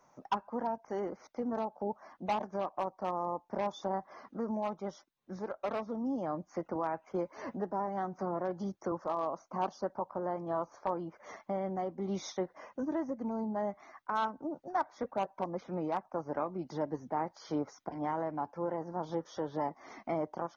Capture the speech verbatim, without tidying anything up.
akurat w tym roku bardzo o to proszę, by młodzież, rozumiejąc sytuację, dbając o rodziców, o starsze pokolenie, o swoich najbliższych, zrezygnujmy, a na przykład pomyślmy, jak to zrobić, żeby zdać wspaniale maturę, zważywszy, że troszkę